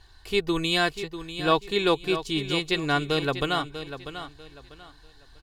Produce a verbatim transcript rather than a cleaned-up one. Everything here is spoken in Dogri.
दुनिया च लौह्की-लौह्की चीजें च नंद लब्भना